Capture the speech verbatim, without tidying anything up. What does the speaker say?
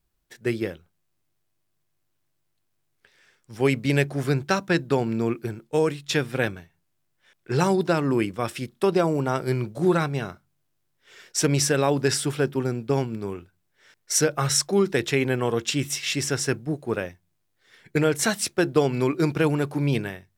de el. Voi binecuvânta pe Domnul în orice vreme. Lauda lui va fi totdeauna în gura mea. Să mi se laude sufletul în Domnul, să asculte cei nenorociți și să se bucure. Înălțați pe Domnul împreună cu mine,